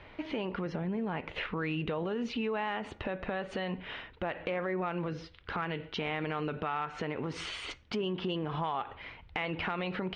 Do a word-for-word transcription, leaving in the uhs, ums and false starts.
I think was only like three dollars U S per person, but everyone was kind of jamming on the bus and it was stinking hot. And coming from